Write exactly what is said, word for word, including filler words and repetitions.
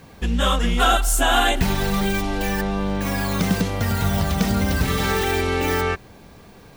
And on the upside.